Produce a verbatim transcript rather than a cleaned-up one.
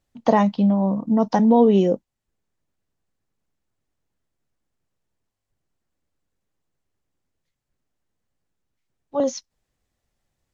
tranqui, no, no tan movido. Pues